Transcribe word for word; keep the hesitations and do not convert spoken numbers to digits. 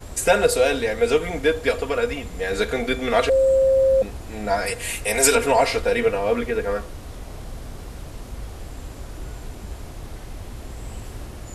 استنى سؤال، يعني ذا ووكينج ديد يعتبر قديم، يعني ذا ووكينج ديد من عشرة، يعني نزل ألفين وعشرة تقريبا او قبل كده كمان.